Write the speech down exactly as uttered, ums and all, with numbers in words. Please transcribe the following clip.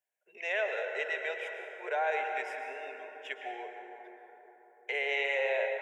nela elementos culturais desse mundo, tipo, é...